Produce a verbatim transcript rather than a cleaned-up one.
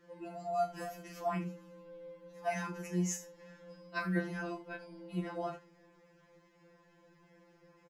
You know what, that's fine. I am at least. I really hope, and you know what?